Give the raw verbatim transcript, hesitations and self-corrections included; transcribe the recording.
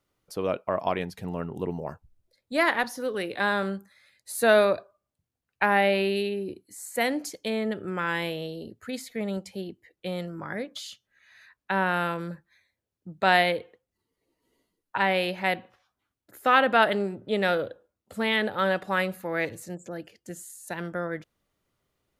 so that our audience can learn a little more? Yeah, absolutely. Um, so I sent in my pre-screening tape in March, um, but I had thought about and, you know, planned on applying for it since like December or